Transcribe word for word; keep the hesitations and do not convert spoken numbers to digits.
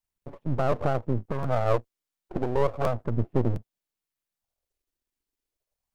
bypasses Bernau to the northwest of the city.